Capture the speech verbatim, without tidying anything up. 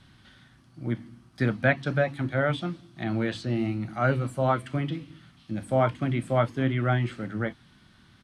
We did a back-to-back comparison, and we're seeing over five twenty in the five twenty, five thirty range for a direct